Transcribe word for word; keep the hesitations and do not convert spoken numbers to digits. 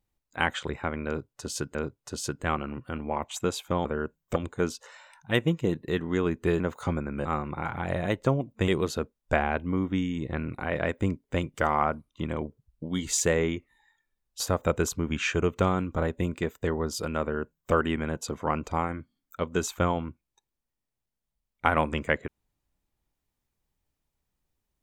actually having to, to sit to, to sit down and, and watch this film, their film, because I think it, it really did have come in the middle. Um, I, I don't think it was a bad movie, and I, I think, thank God, you know, we say stuff that this movie should have done, but I think if there was another thirty minutes of runtime of this film, I don't think I could